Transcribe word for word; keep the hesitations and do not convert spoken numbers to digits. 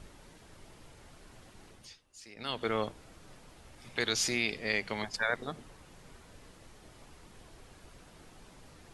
Sí, no, pero, pero sí, eh, comencé a verlo.